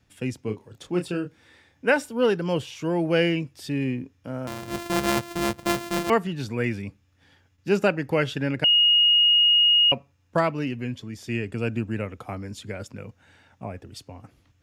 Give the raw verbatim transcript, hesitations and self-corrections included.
Facebook or Twitter. That's really the most sure way to, uh, or if you're just lazy, just type your question in the comments. I'll probably eventually see it because I do read all the comments. You guys know I like to respond.